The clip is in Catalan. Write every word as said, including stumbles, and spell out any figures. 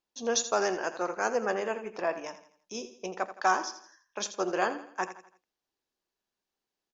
no es poden atorgar de manera arbitrària i, en cap cas, respondran a